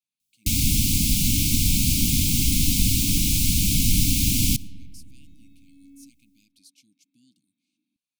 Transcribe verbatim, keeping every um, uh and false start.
Ex-Family Care at Second Baptist Church Boulder